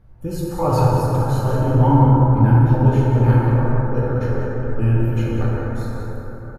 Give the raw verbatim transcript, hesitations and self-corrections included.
This process took slightly longer in unpublished vernacular literature than official records.